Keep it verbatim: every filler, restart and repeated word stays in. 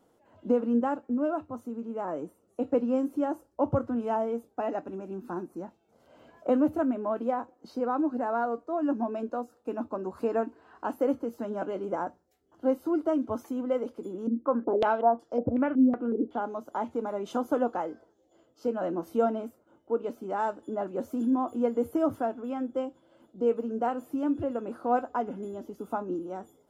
de brindar nuevas posibilidades, experiencias, oportunidades para la primera infancia. En nuestra memoria llevamos grabado todos los momentos que nos condujeron a hacer este sueño realidad. Resulta imposible describir con palabras el primer día que ingresamos a este maravilloso local, lleno de emociones, curiosidad, nerviosismo y el deseo ferviente de brindar siempre lo mejor a los niños y sus familias.